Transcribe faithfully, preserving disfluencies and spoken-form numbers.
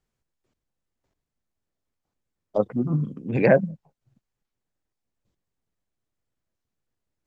اصلا بجد.